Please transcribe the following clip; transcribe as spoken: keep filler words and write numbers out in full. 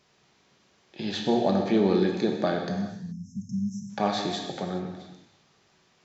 He spoke on a few were lifted by a time past his opponents.